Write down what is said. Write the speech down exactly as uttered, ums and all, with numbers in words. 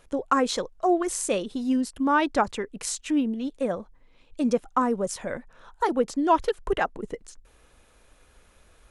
though I shall always say he used my daughter extremely ill, and if I was her, I would not have put up with it."